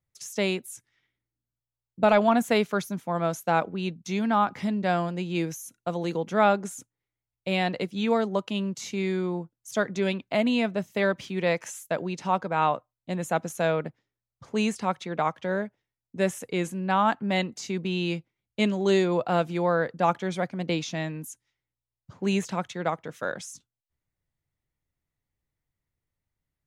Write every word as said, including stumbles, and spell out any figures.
states. But I want to say first and foremost that we do not condone the use of illegal drugs. And if you are looking to start doing any of the therapeutics that we talk about in this episode, please talk to your doctor. This is not meant to be in lieu of your doctor's recommendations. Please talk to your doctor first.